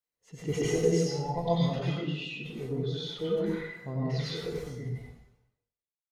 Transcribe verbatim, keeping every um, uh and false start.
Cette espèce se rencontre en Afrique du Sud et au Lesotho, en Eswatini.